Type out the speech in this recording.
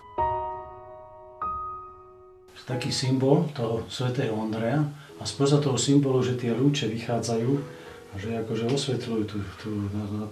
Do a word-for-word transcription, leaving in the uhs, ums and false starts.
Taký symbol toho svätého Ondreja a spoza toho symbolu, že tie lúče vychádzajú a že akože osvetľujú tú, tú, na, na